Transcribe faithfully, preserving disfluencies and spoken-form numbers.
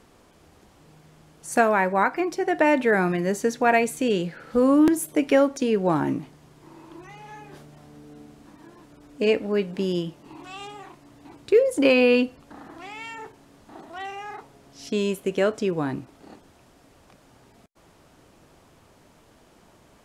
So I walk into the bedroom and this is what I see. Who's the guilty one? It would be Tuesday. She's the guilty one.